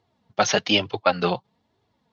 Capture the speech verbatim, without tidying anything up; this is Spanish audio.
pasatiempo cuando